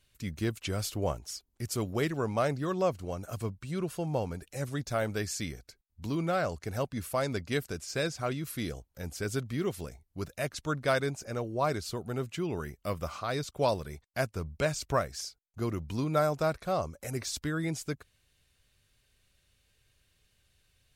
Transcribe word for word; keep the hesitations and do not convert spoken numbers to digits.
If you give just once, it's a way to remind your loved one of a beautiful moment every time they see it. Blue Nile can help you find the gift that says how you feel and says it beautifully, with expert guidance and a wide assortment of jewelry of the highest quality at the best price. Go to Blue Nile dot com and experience the